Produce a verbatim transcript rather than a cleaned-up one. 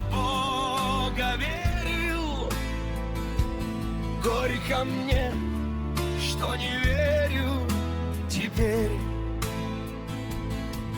Бога верил, горько мне, что не верю теперь.